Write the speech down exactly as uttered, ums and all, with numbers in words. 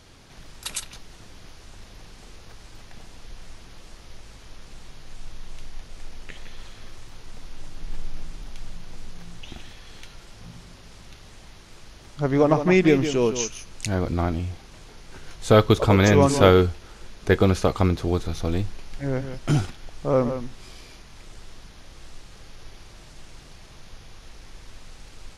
Have you got enough mediums, George? Yeah, I got ninety. Circle's coming in, so they're gonna start coming towards us, Ollie. Yeah. um.